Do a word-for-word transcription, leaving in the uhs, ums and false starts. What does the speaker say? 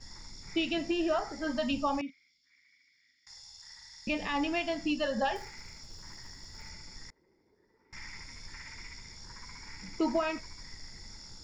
So you can see here, this is the deformation. You can animate and see the result. two point